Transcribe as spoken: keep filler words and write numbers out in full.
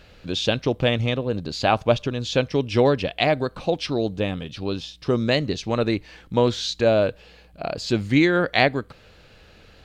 The Central Panhandle and into southwestern and central Georgia. Agricultural damage was tremendous. One of the most uh, uh, severe agricultural